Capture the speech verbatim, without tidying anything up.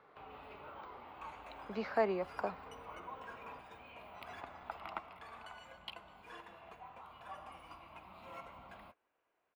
Вихоревка.